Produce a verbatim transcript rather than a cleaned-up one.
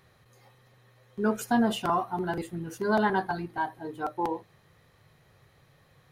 No obstant això, amb la disminució de la natalitat al Japó.